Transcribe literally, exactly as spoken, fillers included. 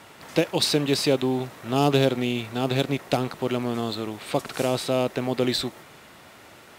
T osemdesiat, nádherný, nádherný tank podľa môjho názoru. Fakt krása, tie modely sú